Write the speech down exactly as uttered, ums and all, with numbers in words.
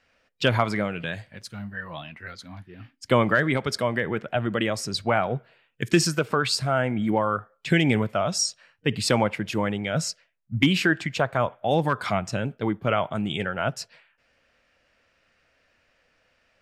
Jeff, how's it going today? It's going very well, Andrew. How's it going with you? It's going great. We hope it's going great with everybody else as well. If this is the first time you are tuning in with us, thank you so much for joining us. Be sure to check out all of our content that we put out on the internet.